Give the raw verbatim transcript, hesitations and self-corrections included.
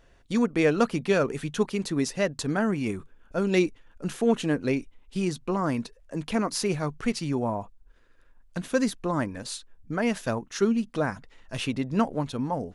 You would be a lucky girl if he took into his head to marry you, only, unfortunately, he is blind and cannot see how pretty you are." And for this blindness, Maya felt truly glad, as she did not want a mole